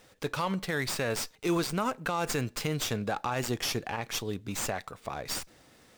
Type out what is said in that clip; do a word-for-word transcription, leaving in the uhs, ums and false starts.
The commentary says, it was not God's intention that Isaac should actually be sacrificed.